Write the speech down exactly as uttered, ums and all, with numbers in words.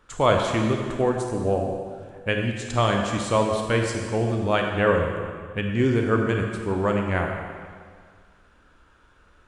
Twice she looked towards the wall, and each time she saw the space of golden light narrow, and knew that her minutes were running out.